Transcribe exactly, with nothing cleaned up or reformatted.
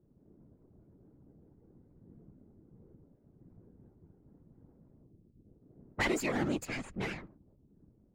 What is your only task now?